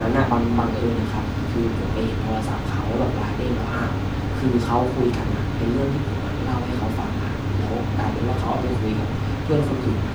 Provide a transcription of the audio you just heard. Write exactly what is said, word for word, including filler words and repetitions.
นั้นนะบางบางคืนนะครับคือผมไปเห็นโทรศัพท์เขาแบบไลน์เด้งแล้วอ้าวคือเขาคุยกันนะเป็นเรื่องที่ผมเล่าให้เขาฟังนะแล้วกลายเป็นว่าเขาเอาไปคุยกับเพื่อนคนอื่น